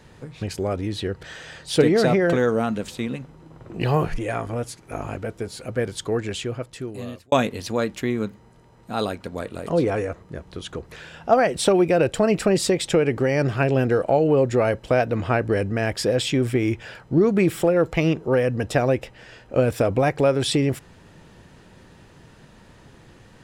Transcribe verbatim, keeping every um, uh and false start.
Makes it a lot easier. So Sticks you're up here clear around the ceiling. Oh yeah, well, that's. Oh, I bet that's. I bet it's gorgeous. You'll have to. Uh, it's white. It's a white tree with. I like the white lights. Oh yeah, yeah, yeah. That's cool. All right, so we got a twenty twenty-six Toyota Grand Highlander all-wheel drive Platinum Hybrid Max S U V, ruby flare paint red metallic, with uh, black leather seating.